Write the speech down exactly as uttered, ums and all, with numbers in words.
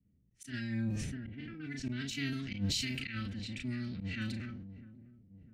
So head over to my channel and check out the tutorial on how to